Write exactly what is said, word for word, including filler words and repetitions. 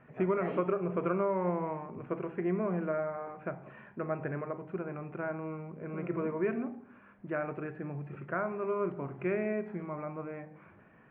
Sí, bueno, nosotros nosotros no, nosotros seguimos en la, o sea, nos mantenemos la postura de no entrar en un, en un equipo de gobierno. Ya el otro día estuvimos justificándolo, el por qué, estuvimos hablando de